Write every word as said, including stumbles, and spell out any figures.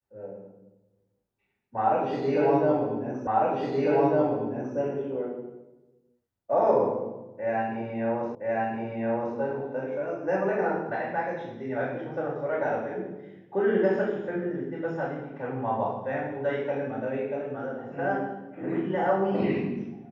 ما اعرفش ليه معظم اشكالنا الناس ما اعرفش ليه اشكالنا معظم الناس مختلف شويه. اه يعني هو يعني هو ستايل مختلف شويه، زي ما بقول لك انا بحب حاجه تشدني، ما بحبش مثلا اتفرج على فيلم كل اللي بيحصل في الفيلم ان الاتنين بس قاعدين بيتكلموا مع بعض، فاهم؟ وده يتكلم مع ده ويتكلم مع ده، بحسها ممله قوي.